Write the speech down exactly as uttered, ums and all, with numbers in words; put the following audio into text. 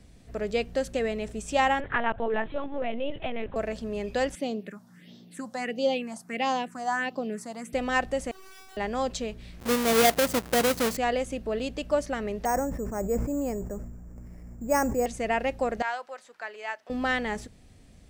proyectos que beneficiaran a la población juvenil en el corregimiento del centro. Su pérdida inesperada fue dada a conocer este martes en la noche. De inmediato, sectores sociales y políticos lamentaron su fallecimiento. Jean-Pierre será recordado por su calidad humana,